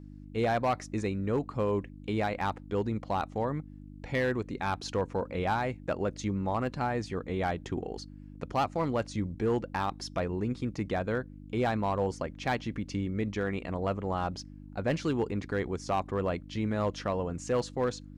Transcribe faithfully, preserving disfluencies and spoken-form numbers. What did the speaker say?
A I Box is a no-code A I app building platform paired with the App Store for A I that lets you monetize your A I tools. The platform lets you build apps by linking together A I models like ChatGPT, Midjourney, and Eleven Labs. Eventually will integrate with software like Gmail, Trello, and Salesforce,